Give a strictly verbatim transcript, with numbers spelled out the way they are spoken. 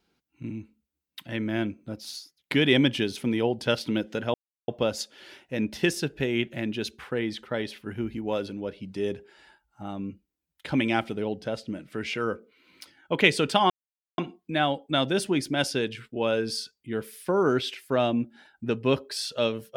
Hmm. Amen. That's good images from the Old Testament that help help us anticipate and just praise Christ for who he was and what he did, um, coming after the Old Testament for sure. Okay, so Tom, now now this week's message was your first from the books of